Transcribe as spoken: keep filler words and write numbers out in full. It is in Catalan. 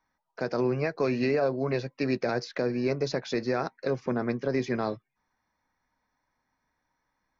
Catalunya acollia algunes activitats que havien de sacsejar el fonament tradicional.